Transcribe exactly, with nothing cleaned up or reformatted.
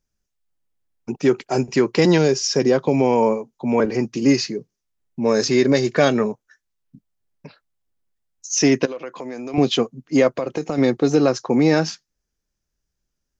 Antio- antioqueño es- sería como, como el gentilicio, como decir mexicano. Sí, te lo recomiendo mucho. Y aparte también pues de las comidas,